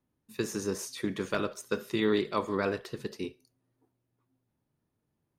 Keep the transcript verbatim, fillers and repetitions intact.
physicist who developed the theory of relativity.